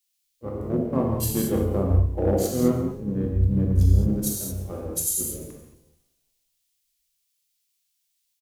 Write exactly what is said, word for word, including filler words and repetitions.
Europa haben wir doch dann aufgehört, in der Dimension des Empires zu denken.